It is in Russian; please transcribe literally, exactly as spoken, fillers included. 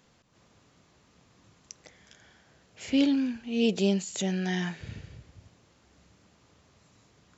фильм единственная